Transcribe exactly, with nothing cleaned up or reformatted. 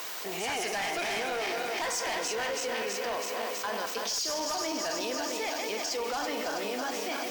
さすがやね。確かに言われてみると、あの液晶画面が見えません。液晶画面が見えません。